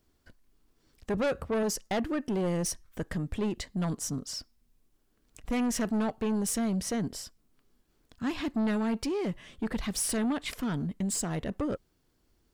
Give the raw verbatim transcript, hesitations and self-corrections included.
The book was Edward Lear's The Complete Nonsense. Things have not been the same since. I had no idea you could have so much fun inside a book.